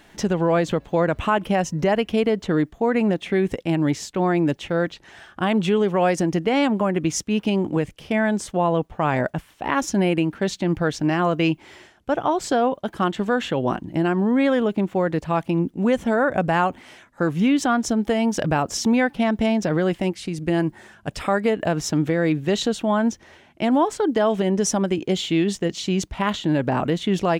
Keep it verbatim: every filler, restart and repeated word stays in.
to The Roys Report, a podcast dedicated to reporting the truth and restoring the church. I'm Julie Roys, and today I'm going to be speaking with Karen Swallow Prior, a fascinating Christian personality, but also a controversial one. And I'm really looking forward to talking with her about her views on some things, about smear campaigns. I really think she's been a target of some very vicious ones. And we'll also delve into some of the issues that she's passionate about, issues like